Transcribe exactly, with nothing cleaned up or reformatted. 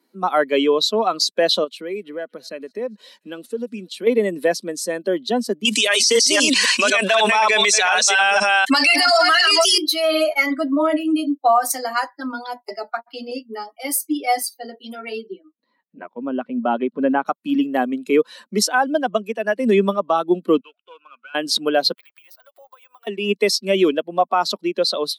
Maargayoso ang Special Trade Representative ng Philippine Trade and Investment Center dyan sa D T I C C. Magandang umaga, Miz Alma. Magandang umaga, T J, and good morning din po sa lahat ng mga tagapakinig ng S B S Filipino Radio. Naku, malaking bagay po na nakapiling namin kayo. Miz Alma, nabanggitan natin no, yung mga bagong produkto, mga brands mula sa Pilipinas. Ano po ba yung mga latest ngayon na pumapasok dito sa Australia